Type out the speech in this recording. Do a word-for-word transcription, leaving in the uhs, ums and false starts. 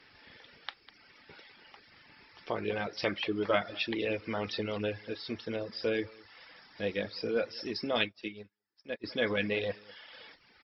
finding out the temperature without actually uh, mounting on a, a something else. So there you go. So that's it's nineteen. It's, no, it's nowhere near